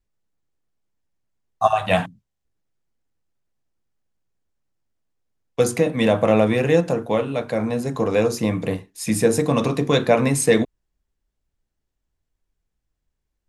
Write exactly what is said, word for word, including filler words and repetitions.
Ah, ya. Pues que, mira, para la birria tal cual, la carne es de cordero siempre. Si se hace con otro tipo de carne, según